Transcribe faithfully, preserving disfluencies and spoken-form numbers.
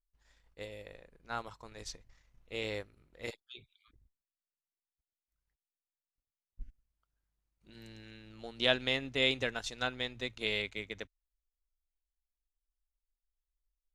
Eh, nada más con ese. Eh, eh, mm, mundialmente, internacionalmente, que, que, que te